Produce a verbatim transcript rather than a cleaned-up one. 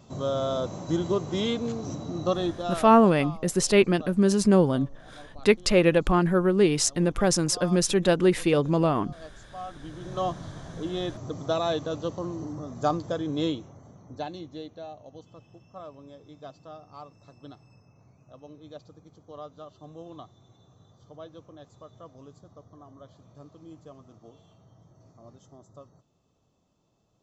The following is the statement of Missus Nolan, dictated upon her release in the presence of Mister Dudley Field Malone.